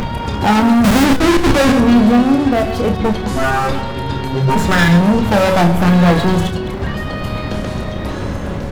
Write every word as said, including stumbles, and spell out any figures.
Um, do you think there's a reason that it took this long for Pakistan to achieve